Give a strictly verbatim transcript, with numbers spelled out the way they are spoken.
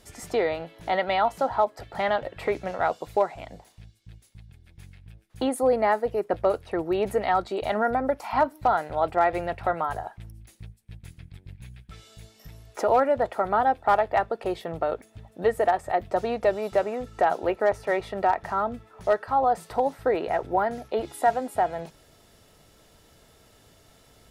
to steering, and it may also help to plan out a treatment route beforehand. Easily navigate the boat through weeds and algae, and remember to have fun while driving the Tormata. To order the Tormata product application boat, visit us at w w w dot lake restoration dot com or call us toll-free at one eight seven seven,